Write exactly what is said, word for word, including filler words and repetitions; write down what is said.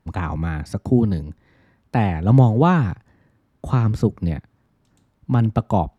กล่าวมาสักครู่หนึ่งแต่เรามองว่าความสุขเนี่ยมันประกอบ